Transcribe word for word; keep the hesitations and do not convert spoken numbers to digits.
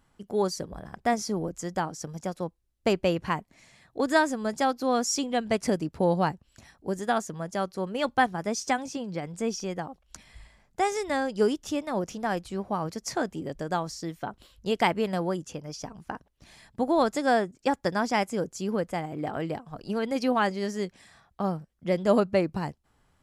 过什么啦，但是我知道什么叫做被背叛，我知道什么叫做信任被彻底破坏，我知道什么叫做没有办法再相信人这些的。但是呢，有一天呢，我听到一句话，我就彻底的得到释放，也改变了我以前的想法。不过我这个要等到下一次有机会再来聊一聊，因为那句话就是，哦，人都会背叛，